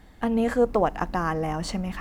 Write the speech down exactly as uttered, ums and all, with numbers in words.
อันนี้คือตรวจอาการแล้วใช่ไหมคะ